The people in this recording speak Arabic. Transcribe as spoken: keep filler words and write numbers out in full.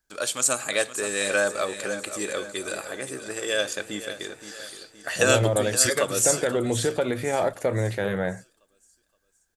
تبقاش مثلا حاجات راب او كلام كتير او كده، حاجات اللي هي خفيفة كده. احيانا الله ينور بتكون عليك، انت موسيقى بس. بتستمتع بالموسيقى اللي فيها اكتر من الكلمات.